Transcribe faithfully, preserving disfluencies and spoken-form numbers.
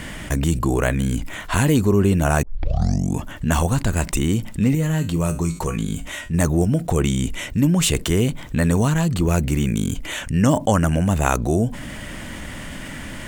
rangi ngũrani. Harĩa igũrũ rĩna rangi naho gatagatĩ nĩ rĩa rangi wa ngoikoni, naguo mũkori nĩ mũceke na nĩ wa rangi wa ngirini, no onamo mathangũ